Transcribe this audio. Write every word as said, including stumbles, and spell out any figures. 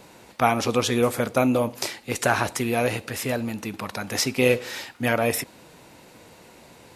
para nosotros seguir ofertando estas actividades especialmente importantes. Así que me agradezco.